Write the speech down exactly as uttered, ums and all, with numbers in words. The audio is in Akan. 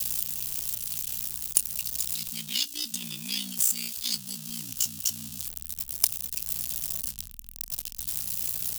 Akwadaa bi di ne nan nifa ɛbɔ bɔɔlo tuntum.